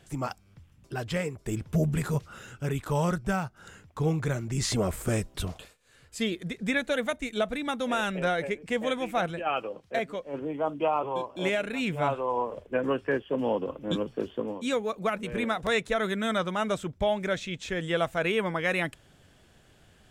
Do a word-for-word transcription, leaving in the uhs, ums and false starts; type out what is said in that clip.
ma la gente, il pubblico ricorda con grandissimo affetto. Sì, di- direttore, infatti la prima domanda è, è, che, che volevo farle, ecco, è ricambiato, le è arriva ricambiato nello stesso modo, nello stesso modo. Io guardi, eh. prima, poi è chiaro che noi una domanda su Pongracic gliela faremo, magari anche